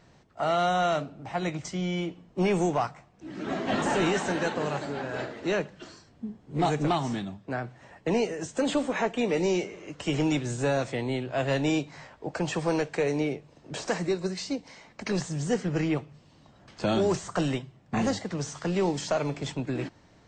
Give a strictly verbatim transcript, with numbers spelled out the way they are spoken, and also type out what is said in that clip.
اه بحال قلتي نيفو باك هي السنه الدوره ياك ما ما هو منه. نعم يعني استنشوفوا حكيم يعني كيغني بزاف يعني الاغاني وكنشوفوا انك يعني بصح ديالك وداك الشيء كتلبس بزاف البريون والسقلي. علاش كتلبس السقلي والشعر ما كاينش مدلي؟